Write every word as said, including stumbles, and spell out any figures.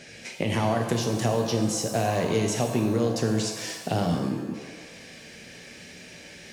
and how artificial intelligence uh, is helping realtors um,